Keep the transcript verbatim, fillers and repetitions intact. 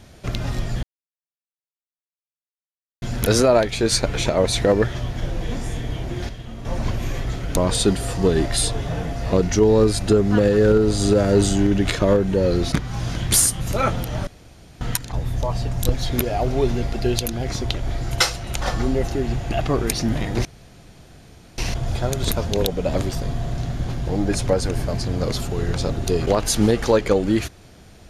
Is that actually a shower scrubber? Frosted Flakes. Hydrolas de Mayas Azuricardas. Oh, Frosted Flakes, yeah, I would live, but those are Mexican. I wonder if there's peppers in there. Kind of just have a little bit of everything. I wouldn't be surprised if we found something that was four years out of date. Let's make like a leaf